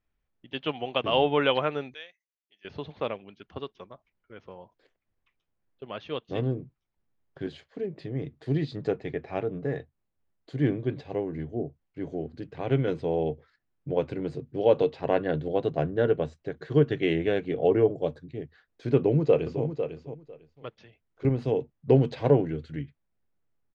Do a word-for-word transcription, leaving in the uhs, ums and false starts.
이제 좀 뭔가 음. 나와보려고 하는데 이제 소속사랑 문제 터졌잖아. 그래서 좀 아쉬웠지. 나는 그 슈프림 팀이 둘이 진짜 되게 다른데 둘이 은근 잘 어울리고 그리고 둘이 다르면서 뭐가 들으면서 누가 더 잘하냐 누가 더 낫냐를 봤을 때 그걸 되게 얘기하기 어려운 것 같은 게 둘 다 너무 잘해서 너무 잘해서 맞지? 그러면서 너무 잘 어울려 둘이.